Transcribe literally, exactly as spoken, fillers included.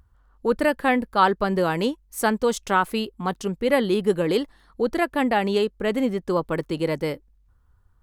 உத்தரகண்ட் கால்பந்து அணி சந்தோஷ் டிராபி மற்றும் பிற லீக்குகளில் உத்தரகண்ட் அணியை பிரதிநிதித்துவப்படுத்துகிறது.